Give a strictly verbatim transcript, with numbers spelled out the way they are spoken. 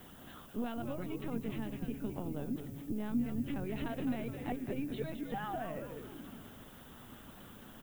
Well, I've already told you how to pickle olives. Now I'm going to tell you how to make a beetroot salad.